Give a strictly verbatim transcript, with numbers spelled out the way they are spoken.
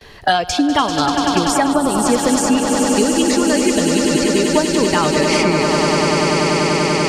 呃，听到呢有相关的一些分析，刘一斌说呢，日本媒体特别关注到的是。